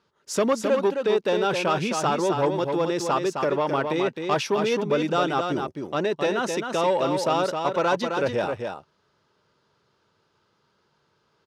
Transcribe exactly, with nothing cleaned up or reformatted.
સમુદ્રગુપ્તે તેના શાહી સાર્વભૌમત્વને સાબિત કરવા માટે અશ્વમેધ બલિદાન આપ્યું અને તેના સિક્કાઓ અનુસાર અપરાજિત રહ્યા.